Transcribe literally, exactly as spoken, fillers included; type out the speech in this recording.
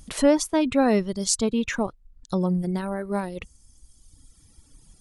At first they drove at a steady trot along the narrow road.